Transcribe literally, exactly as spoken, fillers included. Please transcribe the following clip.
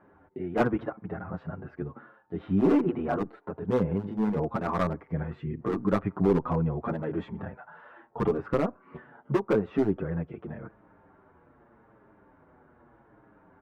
えー、やるべきだみたいな話なんですけど、非営利でやるっつったってね、エンジニアにはお金払わなきゃいけないし、グラフィックボード買うにはお金がいるしみたいなことですから、どっかで収益を得なきゃいけないわけ。